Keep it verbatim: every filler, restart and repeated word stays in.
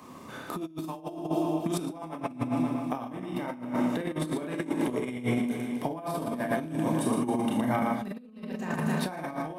คือเขารู้สึกว่ามันไม่มีการได้รู้สึกว่าได้ดูตัวเองเพราะว่าส่วนใหญ่นั้นอยู่กับส่วนรวมถูกไหมครับใช่ครับ